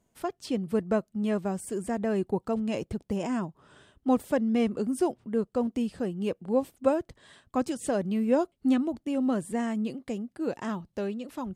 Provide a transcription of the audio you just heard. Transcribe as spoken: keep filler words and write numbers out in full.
phát triển vượt bậc nhờ vào sự ra đời của công nghệ thực tế ảo. Một phần mềm ứng dụng được công ty khởi nghiệp Wolfbird có trụ sở New York nhắm mục tiêu mở ra những cánh cửa ảo tới những phòng